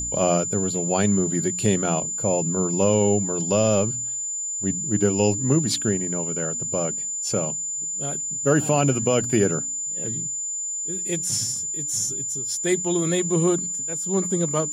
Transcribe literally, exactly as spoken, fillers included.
uh, there was a wine movie that came out called Merlot, Merlove. We we did a little movie screening over there at the Bug. So uh, very fond of the Bug Theater. Yeah, it's it's it's a staple of the neighborhood. That's one thing about